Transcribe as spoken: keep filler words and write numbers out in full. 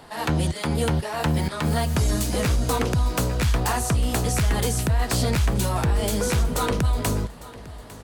Within your grabbing, I'm like bum bum bum. I see the satisfaction in your eyes. Bum bum bum.